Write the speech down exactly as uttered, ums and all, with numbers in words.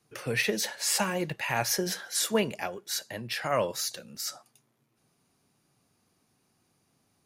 Pushes, side passes, swing outs and Charlestons.